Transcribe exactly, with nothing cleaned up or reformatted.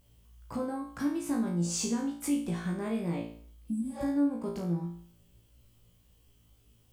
この神様にしがみついて離れない、頼むことの